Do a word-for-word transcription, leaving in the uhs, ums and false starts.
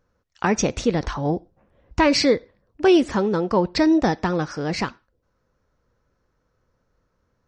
而且剃了头，但是未曾能够真的当了和尚。